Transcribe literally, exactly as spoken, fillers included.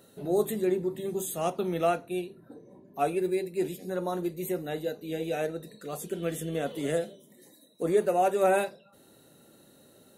बहुत सी जड़ी बूटियों को साथ में मिला के आयुर्वेद की रिश्त निर्माण विधि से बनाई जाती है। ये आयुर्वेदिक क्लासिकल मेडिसिन में आती है और ये दवा जो है